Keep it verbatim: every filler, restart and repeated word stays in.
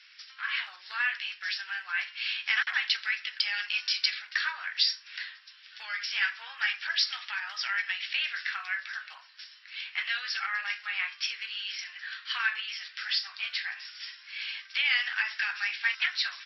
I have a lot of papers in my life, and I like to break them down into different colors. For example, my personal files are in my favorite color, purple. And those are like my activities and hobbies and personal interests. Then I've got my financial